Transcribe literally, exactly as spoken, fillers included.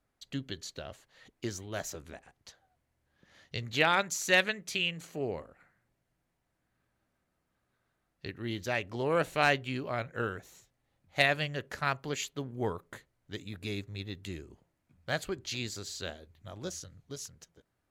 stupid stuff is less of that. In John seventeen four, it reads, I glorified you on earth, having accomplished the work that you gave me to do. That's what Jesus said. Now listen, listen to this.